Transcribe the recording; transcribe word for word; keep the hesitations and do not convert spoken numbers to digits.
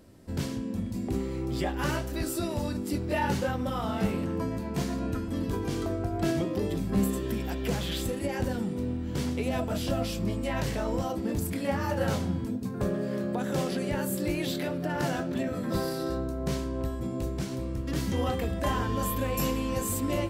Я отвезу тебя домой. Мы будем вместе, ты окажешься рядом и обожжешь меня холодным взглядом. Похоже, я слишком тороплюсь. Ну а когда настроение сменится,